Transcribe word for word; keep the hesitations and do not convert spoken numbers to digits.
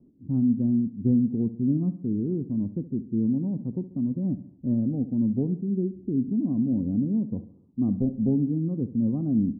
完全善行を積みますというその説っていうものを悟ったので、えー、もうこの凡人で生きていくのはもうやめようと、まあ、凡人のですね罠に